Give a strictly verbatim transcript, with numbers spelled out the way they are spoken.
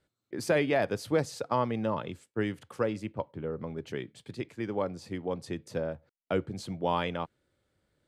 So, yeah, the Swiss Army knife proved crazy popular among the troops, particularly the ones who wanted to open some wine up.